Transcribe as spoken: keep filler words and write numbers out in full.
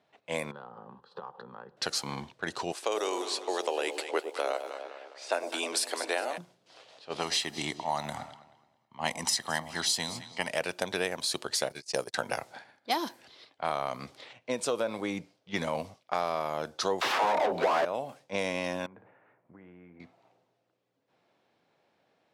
and um, stopped and I took some pretty cool photos over the lake with the sunbeams coming down. So those should be on my Instagram here soon. I'm going to edit them today. I'm super excited to see how they turned out. Yeah. Um, and so then we, you know, uh, drove for a while, and we